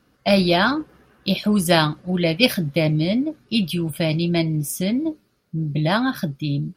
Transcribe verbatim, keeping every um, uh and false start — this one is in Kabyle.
Aya iḥuza ula d ixeddamen i d-yufan iman-nsen mebla axeddim.